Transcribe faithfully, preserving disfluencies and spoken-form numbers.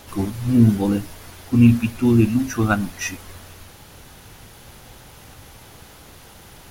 Fresco "Nuvole" con il pittore Lucio Ranucci.